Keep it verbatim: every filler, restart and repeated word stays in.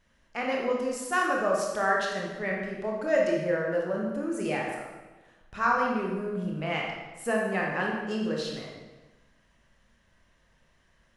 And it will do some of those starched and prim people good to hear a little enthusiasm. Polly knew whom he meant, some young Englishmen.